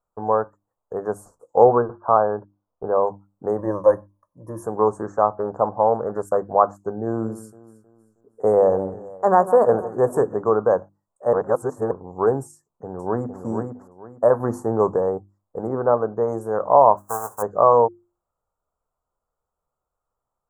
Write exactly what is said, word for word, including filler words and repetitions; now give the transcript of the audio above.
work. They're just always tired, you know, maybe like do some grocery shopping, come home and just like watch the news and and that's it. And that's it. They go to bed. And rinse and repeat every single day. And even on the days they're off, like, oh,